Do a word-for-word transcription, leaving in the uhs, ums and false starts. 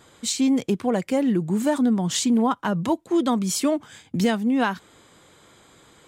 Chine et pour laquelle le gouvernement chinois a beaucoup d'ambition. Bienvenue à